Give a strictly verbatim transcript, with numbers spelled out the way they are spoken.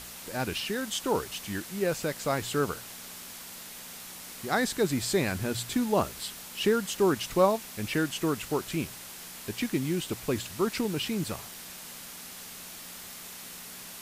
to add a shared storage to your E S X i server. The iSCSI SAN has two L U Ns, Shared Storage twelve and Shared Storage fourteen, that you can use to place virtual machines on.